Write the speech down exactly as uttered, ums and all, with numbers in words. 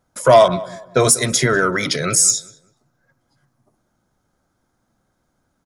from those interior regions.